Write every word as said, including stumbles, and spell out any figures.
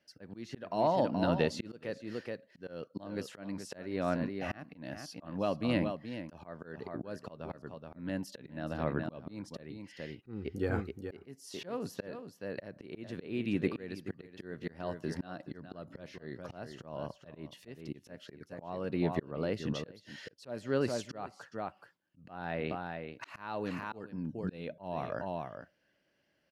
Like we should all we should know all this. You look at you look at the longest running study on happiness, on well-being. well-being. The Harvard, Harvard, it was called the Harvard, called the Men's Study. Now the Harvard Well-Being Study. study. Mm, it, yeah, it, yeah. It shows that that at the age of eighty, the greatest predictor of your health is not your blood pressure or your cholesterol. At age fifty, it's actually the quality of your relationships. So I was really struck struck by by how important they are.